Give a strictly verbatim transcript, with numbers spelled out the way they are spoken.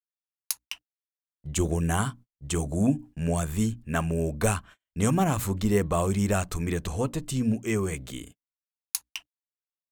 Njuguna, Njogu, Mwathi na Mũnga nĩo marabungire mbao iria iratũmire tũhote timu ĩyo ĩngĩ.